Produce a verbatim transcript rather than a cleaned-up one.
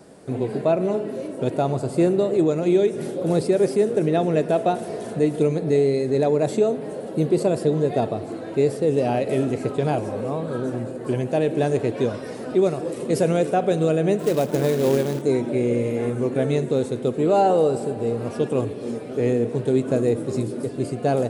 Tenemos que ocuparnos, lo estábamos haciendo y bueno, y hoy, como decía recién, terminamos la etapa de, de, de elaboración y empieza la segunda etapa, que es el, el de gestionarlo, ¿no? El implementar el plan de gestión. Y bueno, esa nueva etapa indudablemente va a tener obviamente que involucramiento del sector privado, de nosotros desde el punto de vista de explicitar la